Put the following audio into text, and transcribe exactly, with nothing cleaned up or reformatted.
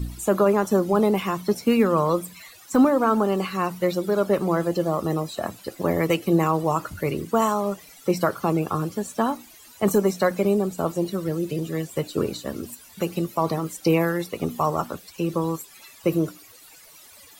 So going on to one and a half to two year olds, somewhere around one and a half, there's a little bit more of a developmental shift where they can now walk pretty well. They start climbing onto stuff. And so they start getting themselves into really dangerous situations. They can fall down stairs. They can fall off of tables. They can